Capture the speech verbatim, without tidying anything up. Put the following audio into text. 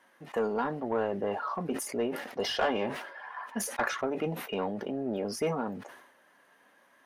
The land where the hobbits live, the Shire, has actually been filmed in New Zealand.